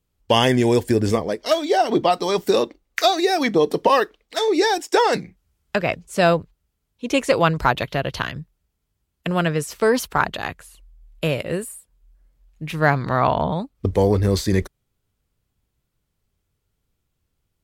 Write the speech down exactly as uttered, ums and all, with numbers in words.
Buying the oil field is not like, oh, yeah, we bought the oil field. Oh, yeah, we built the park. Oh, yeah, it's done. Okay, so he takes it one project at a time. And one of his first projects is, drum roll, the Bowling Hill Scenic